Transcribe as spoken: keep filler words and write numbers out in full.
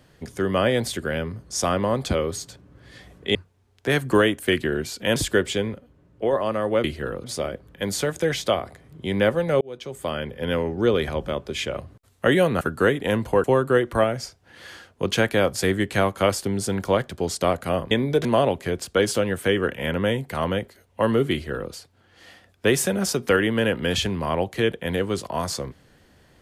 through my Instagram, Simon Toast. They have great figures and description or on our website and surf their stock. You never know what you'll find, and it will really help out the show. Are you on the for great import for a great price? Well, check out Xavier Cal Customs and Collectibles dot com. In the model kits based on your favorite anime, comic, or movie heroes. They sent us a thirty minute mission model kit, and it was awesome.